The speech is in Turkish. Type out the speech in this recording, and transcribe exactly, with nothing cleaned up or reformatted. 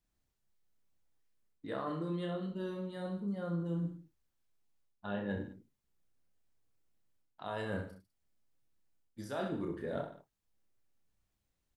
Yandım yandım yandım yandım. Aynen. Aynen. Güzel bir grup ya.